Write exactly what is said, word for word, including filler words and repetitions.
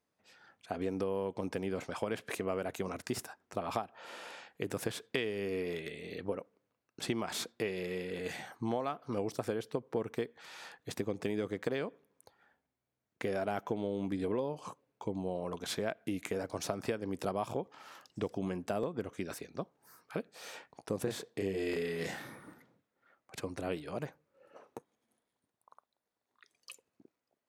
O sea, viendo contenidos mejores, que va a haber aquí un artista trabajar. Entonces, eh, bueno, sin más, eh, mola, me gusta hacer esto porque este contenido que creo quedará como un videoblog, como lo que sea, y queda constancia de mi trabajo documentado de lo que he ido haciendo, ¿vale? Entonces, eh, voy a echar un traguillo, ¿vale?